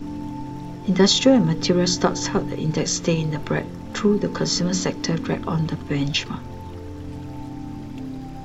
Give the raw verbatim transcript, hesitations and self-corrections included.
Industrial and material stocks helped the index stay in the black, though the consumer sector dragged on the benchmark.